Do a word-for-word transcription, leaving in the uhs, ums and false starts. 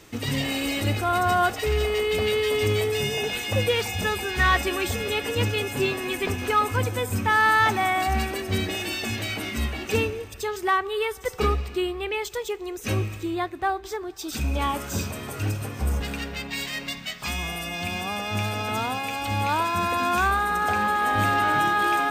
Tylko ty wiesz, co znaczy mój śmiech, niech więc inni zrywką choćby stale. Dzień wciąż dla mnie jest zbyt krótki, nie mieszczą się w nim smutki, jak dobrze móc się śmiać.